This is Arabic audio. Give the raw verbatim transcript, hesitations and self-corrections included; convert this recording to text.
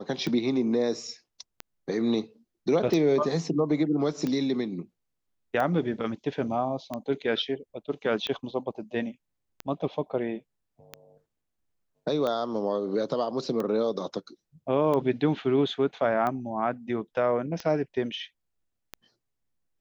ما كانش بيهين الناس، فاهمني؟ بس دلوقتي تحس ان هو بيجيب الممثل اللي اللي منه. يا عم بيبقى متفق معاه اصلا، تركي آل الشيخ تركي آل الشيخ مظبط الدنيا. ما انت تفكر ايه؟ ايوه يا عم، ما هو بيبقى تبع موسم الرياضه اعتقد. اه، وبيديهم فلوس وادفع يا عم وعدي وبتاع، والناس عادي بتمشي.